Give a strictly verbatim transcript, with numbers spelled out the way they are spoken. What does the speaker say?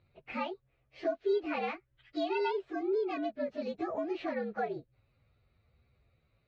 খাই সফি ধারা কেরালায় সুন্নি নামে প্রচলিত অনুসরণ করে।